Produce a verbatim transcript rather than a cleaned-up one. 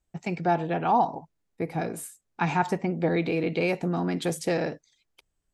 think about it at all, because I have to think very day to day at the moment just to